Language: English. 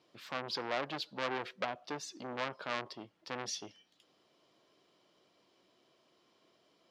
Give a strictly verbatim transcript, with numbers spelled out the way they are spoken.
It forms the largest body of Baptists in Moore County, Tennessee.